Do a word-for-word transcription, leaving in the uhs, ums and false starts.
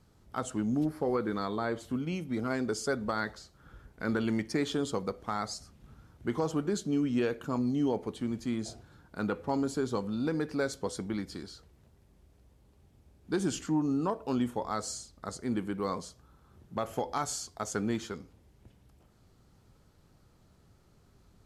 as we move forward in our lives, to leave behind the setbacks and the limitations of the past, because with this new year come new opportunities and the promises of limitless possibilities. This is true not only for us as individuals, but for us as a nation.